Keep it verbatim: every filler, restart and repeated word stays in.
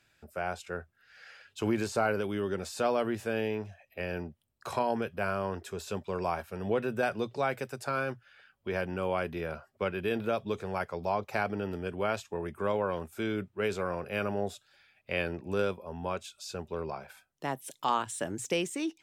faster. So we decided that we were going to sell everything and calm it down to a simpler life. And what did that look like at the time? We had no idea, but it ended up looking like a log cabin in the Midwest where we grow our own food, raise our own animals, and live a much simpler life. That's awesome. Stacy?